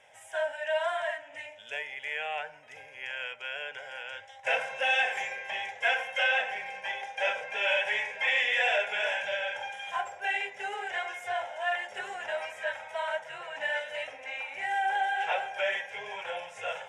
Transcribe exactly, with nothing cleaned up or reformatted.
سهرة عندي ليلي عندي يا بنات تفتى هندي تفتى هندي تفتى هندي يا بنات حبيتونا وسهرتونا وسمعتونا غنيات حبيتونا وسهرتونا